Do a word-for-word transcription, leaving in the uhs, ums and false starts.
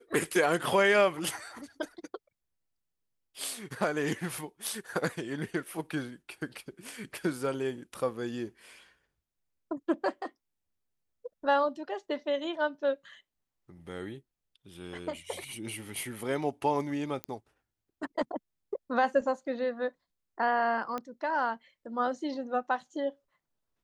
Mais t'es incroyable! Allez, il faut, il il faut que, je- que, que, que j'aille travailler. Bah, en tout cas, je t'ai fait rire un peu. Bah oui, je, je, je, je suis vraiment pas ennuyé maintenant. Bah, c'est ça ce que je veux. Euh, en tout cas, moi aussi, je dois partir.